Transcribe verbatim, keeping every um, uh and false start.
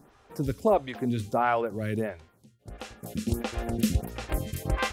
to the club, you can just dial it right in.